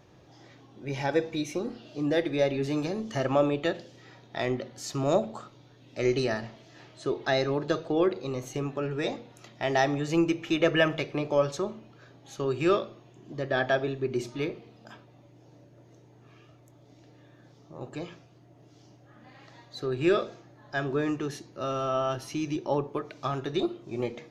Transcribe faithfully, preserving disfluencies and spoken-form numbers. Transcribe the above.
we have a piecing. In that we are using a thermometer and smoke L D R. So I wrote the code in a simple way, and I am using the P W M technique also. So here the data will be displayed. Okay, so here I am going to uh, see the output onto the unit.